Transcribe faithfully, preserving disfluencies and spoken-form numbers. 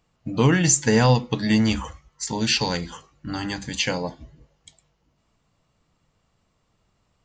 Долли стояла подле них, слышала их, но не отвечала.